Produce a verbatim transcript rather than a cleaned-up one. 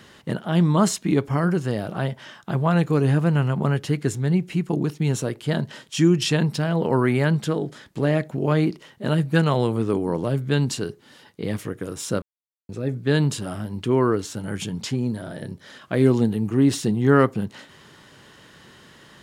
And I must be a part of that. I, I want to go to heaven, and I want to take as many people with me as I can, Jew, Gentile, Oriental, black, white. And I've been all over the world. I've been to Africa seven times. I've been to Honduras and Argentina and Ireland and Greece and Europe. And